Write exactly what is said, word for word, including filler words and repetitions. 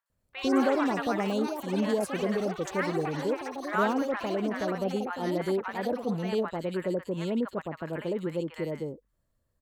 பின்வரும் அட்டவணை இந்தியா சுதந்திரம் பெற்றதிலிருந்து இராணுவ தலைமை தளபதி அல்லது அதற்கு முந்தைய பதவிகளுக்கு நியமிக்கப்பட்டவர்களை விவரிக்கிறது.